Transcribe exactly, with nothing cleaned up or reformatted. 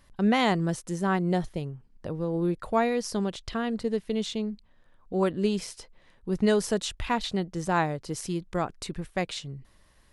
A man must design nothing that will require so much time to the finishing, or at least with no such passionate desire to see it brought to perfection.